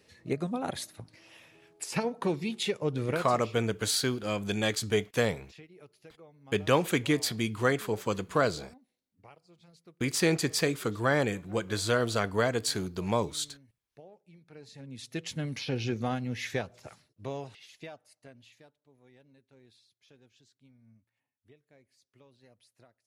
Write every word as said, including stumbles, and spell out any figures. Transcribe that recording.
jego malarstwo. Całkowicie odwraca caught up in the pursuit of the next big thing. But don't forget to be grateful for the present. We tend to take for granted what deserves our gratitude the most. Po impresjonistycznym przeżywaniu świata, bo świat, ten świat powojenny to jest przede wszystkim wielka eksplozja abstrakcji.